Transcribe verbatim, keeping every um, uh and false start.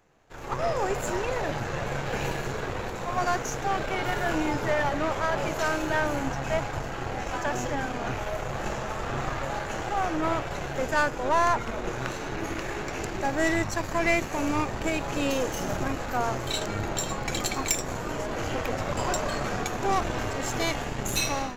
Oh, it's new. 友達とケルブミューゼアのアーティザンラウンジでお茶してます。今日のデザートはダブルチョコレートのケーキなんかあとそしてスコーン